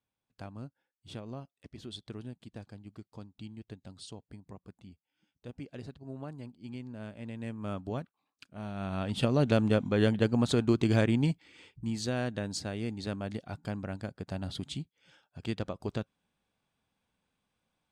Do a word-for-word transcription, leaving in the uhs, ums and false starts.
pertama. InsyaAllah episod seterusnya kita akan juga continue tentang swapping property. Tapi ada satu pengumuman yang ingin uh, N N M uh, buat. Uh, InsyaAllah dalam jaga masa dua tiga hari ini, Niza dan saya, Niza Malik, akan berangkat ke Tanah Suci. Uh, kita dapat kota